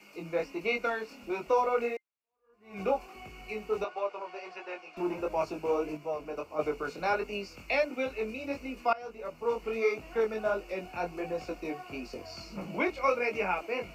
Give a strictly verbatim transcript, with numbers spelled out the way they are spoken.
Investigators will thoroughly look into the bottom of the incident, including the possible involvement of other personalities, and will immediately file the appropriate criminal and administrative cases, which already happened.